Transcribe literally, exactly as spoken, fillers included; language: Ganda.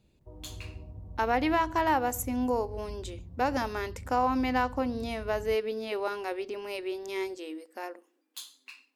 Abali baakale abasinga obungi bagamba nti kawoomerako nnyo enva z'ebinyeebwa nga birimu ebyennyanja ebikalu.